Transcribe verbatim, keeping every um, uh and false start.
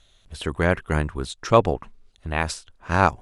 Mister Gradgrind was troubled and asked how.